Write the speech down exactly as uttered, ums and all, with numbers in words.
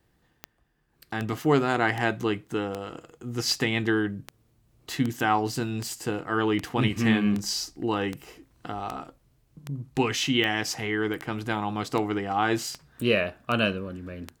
And before that, I had like the the standard two thousands to early twenty tens, mm-hmm. like uh, bushy ass hair that comes down almost over the eyes. Yeah, I know the one you mean.